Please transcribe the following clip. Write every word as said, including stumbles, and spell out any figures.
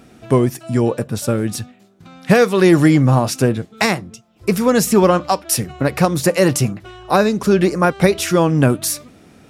both your episodes heavily remastered. And if you want to see what I'm up to when it comes to editing, I've included in my Patreon notes